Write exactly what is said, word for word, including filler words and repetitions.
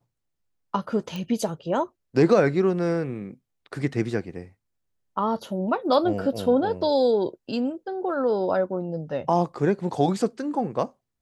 아, 그 데뷔작이야? 내가 알기로는 그게 데뷔작이래. 아, 정말? 어, 나는 그 어, 어. 전에도 있는 걸로 알고 있는데. 아, 그래? 그럼 거기서 뜬 건가?